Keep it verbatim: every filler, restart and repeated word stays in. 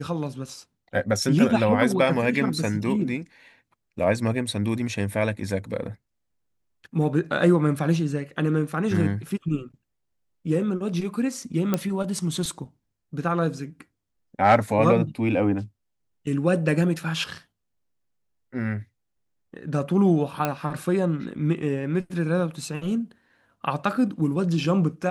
يخلص بس. بس انت يجيب لو عايز حلو بقى مهاجم كفينشر بس صندوق تقيل. دي، لو عايز مهاجم صندوق دي مش هينفع لك ايزاك بقى ده. ما هو ب... ايوه ما ينفعنيش ازاي، انا ما ينفعنيش غير امم. في اتنين، يا اما الواد جيوكريس يا اما في واد اسمه سيسكو بتاع لايفزيج. عارفه اه، الواد الواد الطويل قوي ده. الواد ده جامد فشخ. امم. ده طوله ح- حرفيا م- آه، متر تلاتة وتسعين اعتقد، والواد الجامب